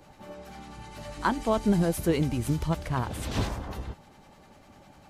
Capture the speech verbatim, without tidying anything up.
Antworten hörst du in diesem Podcast.